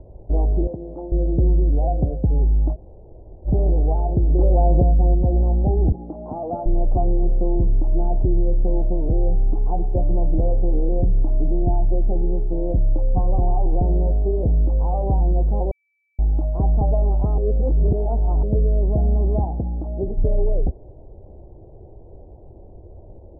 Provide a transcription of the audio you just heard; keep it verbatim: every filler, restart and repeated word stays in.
Don't kill me, my nigga, you be laughing at shit. Could've, why he did, why his ass ain't make no move? Out riding there, call me a tool. Now I keep me a tool for real. I be stepping on blood for real. The Beyonce take me for real. Hold on, I was running that field. I was riding that car. I cop on my arm, it's this nigga. Nigga ain't running no lie. Nigga said, wait.